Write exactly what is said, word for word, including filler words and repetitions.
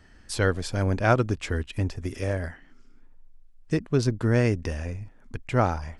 service I went out of the church into the air. It was a grey day, but dry.